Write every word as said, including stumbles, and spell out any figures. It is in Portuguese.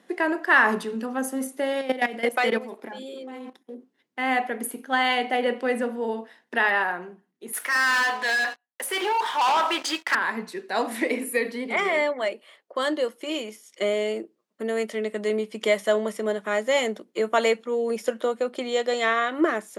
ficar no cardio. Então, eu faço esteira, aí da esteira eu vou pra bike, é, pra bicicleta, aí depois eu vou pra escada. Seria um hobby de cardio, talvez, eu diria. É, ué. Quando eu fiz, é, quando eu entrei na academia e fiquei essa uma semana fazendo, eu falei pro instrutor que eu queria ganhar massa.